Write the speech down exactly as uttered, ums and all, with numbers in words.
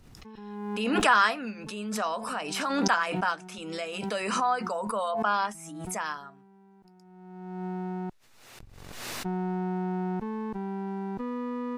點解唔見咗葵涌大白田里對開嗰個巴士站？